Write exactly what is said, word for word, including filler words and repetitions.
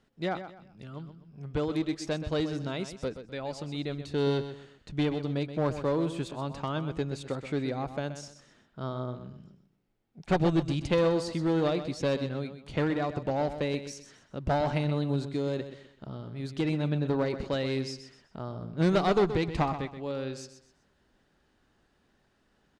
Yeah, you know, ability to extend plays is nice, but they also need him to to be able to make more throws just on time within the structure of the offense. Um, a couple of the details he really liked. He said, you know, he carried out the ball fakes. The ball handling was good. Um, he was getting them into the right plays. Um, and then the other big topic was